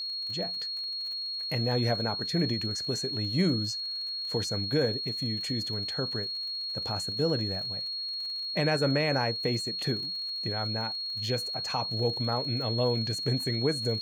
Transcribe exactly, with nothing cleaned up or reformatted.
reject. And now you have an opportunity to explicitly use for some good if you choose to interpret the possibility that way. And as a man, I face it too. You know, I'm not just atop woke mountain alone dispensing wisdom.